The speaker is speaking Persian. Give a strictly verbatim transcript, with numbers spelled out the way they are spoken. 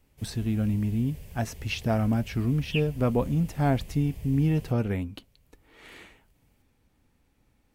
موسیقی ایرانی میری از پیش درآمد شروع میشه و با این ترتیب میره تا رنگ.